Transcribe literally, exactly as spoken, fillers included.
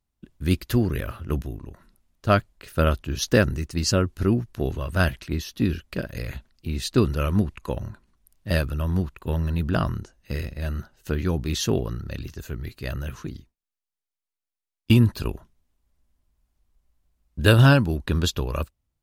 Victoria Lobulo, tack för att du ständigt visar prov på vad verklig styrka är i stunder av motgång, även om motgången ibland är en för jobbig son med lite för mycket energi. Intro. Den här boken består av